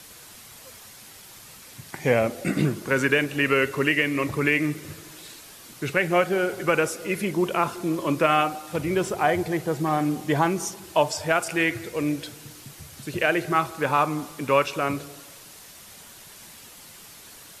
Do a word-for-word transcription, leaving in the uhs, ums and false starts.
Herr Präsident, liebe Kolleginnen und Kollegen! Wir sprechen heute über das E F I-Gutachten, und da verdient es eigentlich, dass man die Hand aufs Herz legt und sich ehrlich macht. Wir haben in Deutschland